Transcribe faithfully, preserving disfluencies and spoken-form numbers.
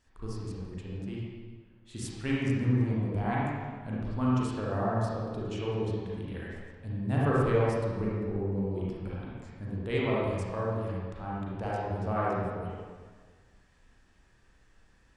Pussie's virginity. She springs nimbly on the bank and plunges her arms up to the shoulders into the earth, and never fails to bring poor Rolly to bank, and the daylight has hardly had time to dazzle his eyes before